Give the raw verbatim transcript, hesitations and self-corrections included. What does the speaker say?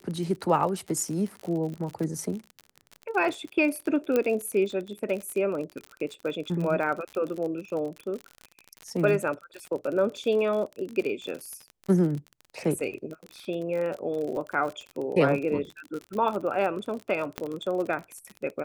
de ritual específico, alguma coisa assim? Eu acho que a estrutura em si já diferencia muito, porque, tipo, a gente Uhum. morava todo mundo junto. Por Sim. exemplo, desculpa, não tinham igrejas, Uhum. quer Sei. dizer, não tinha um local, tipo, a Templo. igreja dos Mordor, é, não tinha um templo, não tinha um lugar que se frequentava.